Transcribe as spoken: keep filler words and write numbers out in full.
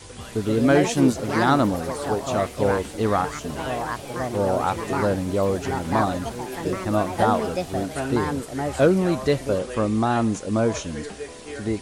So the emotions of the animals, which are called irrational, or after learning the origin of mind, they cannot doubt that brute feel, only differ from man's emotions to the